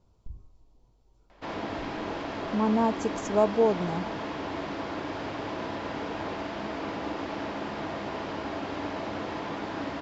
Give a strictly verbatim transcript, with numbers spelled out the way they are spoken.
монатик свободна